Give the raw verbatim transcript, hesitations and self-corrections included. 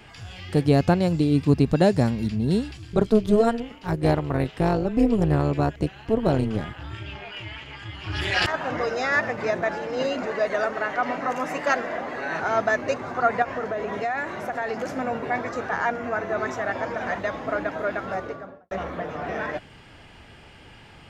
Kegiatan yang diikuti pedagang ini bertujuan agar mereka lebih mengenal batik Purbalingga. Tentunya kegiatan ini juga dalam rangka mempromosikan uh, batik produk Purbalingga sekaligus menumbuhkan kecintaan warga masyarakat terhadap produk-produk batik Kabupaten Purbalingga.